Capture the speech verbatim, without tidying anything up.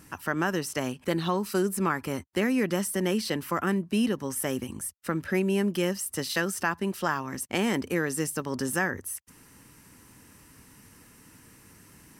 For Mother's Day, then Whole Foods Market. They're your destination for unbeatable savings. From premium gifts to show-stopping flowers and irresistible desserts.